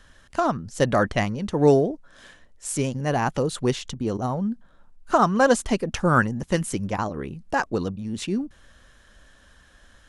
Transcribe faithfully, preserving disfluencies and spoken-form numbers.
"Come," said D'Artagnan to Raoul, seeing that Athos wished to be alone. "Come, let us take a turn in the fencing gallery. That will amuse you."